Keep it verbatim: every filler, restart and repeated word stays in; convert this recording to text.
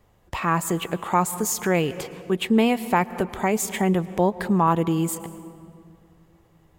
passage across the strait, which may affect the price trend of bulk commodities.